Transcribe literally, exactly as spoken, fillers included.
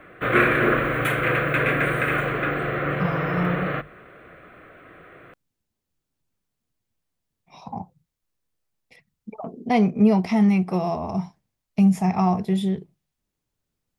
啊，好，那你你有看那个《Inside Out》，就是